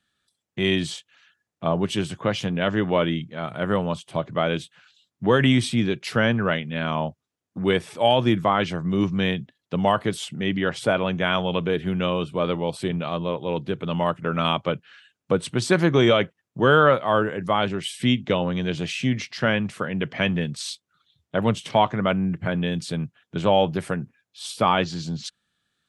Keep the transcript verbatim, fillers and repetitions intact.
is, uh, which is the question everybody, uh, everyone wants to talk about, is where do you see the trend right now with all the advisor movement? The markets maybe are settling down a little bit. Who knows whether we'll see a little, little dip in the market or not? But, but specifically, like, where are advisors' feet going? And there's a huge trend for independence. Everyone's talking about independence, and there's all different sizes and